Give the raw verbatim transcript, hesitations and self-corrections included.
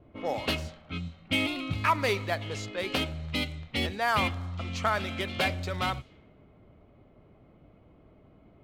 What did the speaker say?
Pause. I made that mistake, and now I'm trying to get back to my